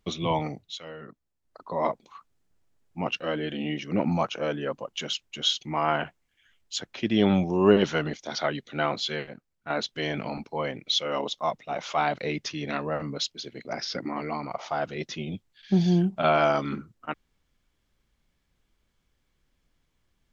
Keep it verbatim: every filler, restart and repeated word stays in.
was long, so I got up much earlier than usual. Not much earlier, but just just my circadian rhythm, if that's how you pronounce it, has been on point. So I was up like five eighteen. I remember specifically I set my alarm at five eighteen. Mm-hmm. Um, and